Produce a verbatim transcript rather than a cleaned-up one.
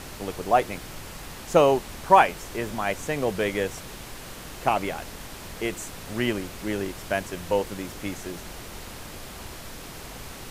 the Liquid Lightning. So price is my single biggest caveat. It's really, really expensive, both of these pieces.